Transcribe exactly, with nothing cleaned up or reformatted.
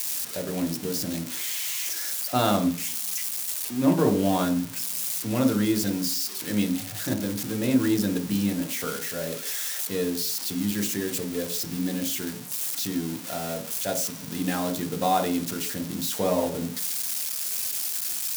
everyone who's listening. Um, number one, one of the reasons, I mean, the, the main reason to be in a church, right, is to use your spiritual gifts to be ministered to. Uh, that's the analogy of the body in First Corinthians twelve. And